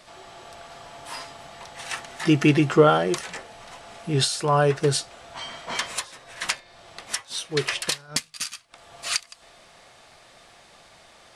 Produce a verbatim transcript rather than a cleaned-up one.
D V D drive, you slide this switch down.